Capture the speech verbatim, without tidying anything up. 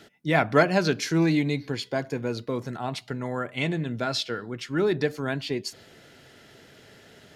Yeah, Brett has a truly unique perspective as both an entrepreneur and an investor, which really differentiates